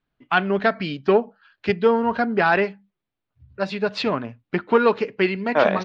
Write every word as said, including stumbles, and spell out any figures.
hanno capito che dovevano cambiare la situazione per quello che per il match eh,